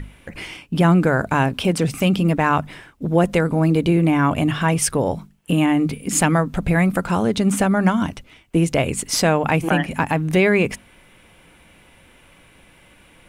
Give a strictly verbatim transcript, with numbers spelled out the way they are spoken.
younger. Uh, kids are thinking about what they're going to do now in high school. And some are preparing for college and some are not these days. So I think right. I, I'm very excited